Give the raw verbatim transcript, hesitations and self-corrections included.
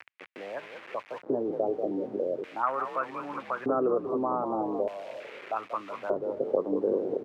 Professional கால் பண்ண player. நான் ஒரு பதிமூணு பதினாலு வருஷமா நான் இந்த கால் பண்ணுறேன். தொடர்ந்து